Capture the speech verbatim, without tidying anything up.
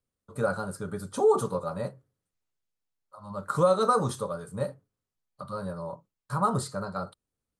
けなあかんですけど、別に蝶々とかね、あの、なクワガタムシとかですね。あと何あの、タマムシかなんか、